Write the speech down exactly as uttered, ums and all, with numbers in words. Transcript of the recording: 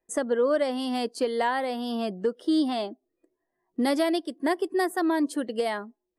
सब रो रहे हैं, चिल्ला रहे हैं, दुखी हैं। न जाने कितना कितना सामान छूट गया।